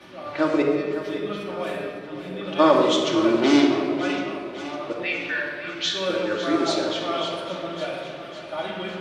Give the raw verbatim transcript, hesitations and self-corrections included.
Company Thomas to remain with your predecessors.